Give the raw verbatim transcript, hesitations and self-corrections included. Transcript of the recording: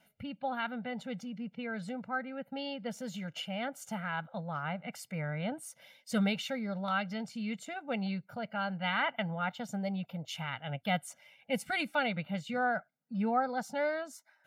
people haven't been to a D P P or a Zoom party with me, this is your chance to have a live experience. So make sure you're logged into YouTube when you click on that and watch us, and then you can chat. And it gets, it's pretty funny because your, your listeners